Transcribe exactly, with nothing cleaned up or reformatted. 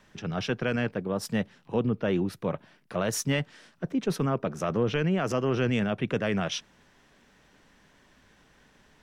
čo našetrené, tak vlastne hodnota ich úspor klesne. A tí, čo sú naopak zadlžení, a zadlžený je napríklad aj náš